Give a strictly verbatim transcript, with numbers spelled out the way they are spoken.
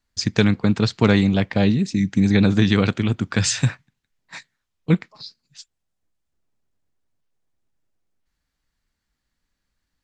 Si te lo encuentras por ahí en la calle, si tienes ganas de llevártelo a tu casa. Porque